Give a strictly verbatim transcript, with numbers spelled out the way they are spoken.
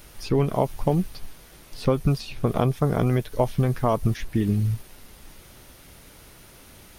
aufkommt, sollten Sie von Anfang an mit offenen Karten spielen.